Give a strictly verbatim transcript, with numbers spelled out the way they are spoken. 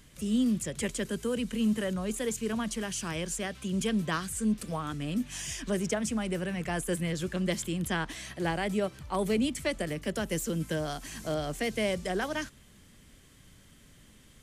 știință, cercetătorii printre noi, să respirăm același aer, să-i atingem, da, sunt oameni. Vă ziceam și mai devreme că astăzi ne jucăm de știința la radio. Au venit fetele, că toate sunt uh, fete. Laura?